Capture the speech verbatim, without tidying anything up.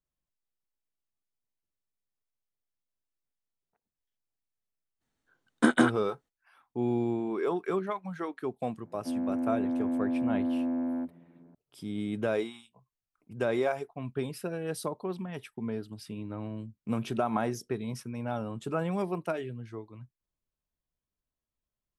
Aham. O eu eu jogo um jogo que eu compro o passe de batalha, que é o Fortnite, que daí daí a recompensa é só cosmético mesmo, assim, não não te dá mais experiência nem nada, não te dá nenhuma vantagem no jogo, né.